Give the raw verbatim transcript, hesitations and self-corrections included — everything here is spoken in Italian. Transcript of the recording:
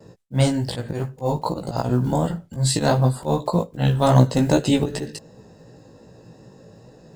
mentre per poco Dalmor non si dava fuoco nel vano tentativo di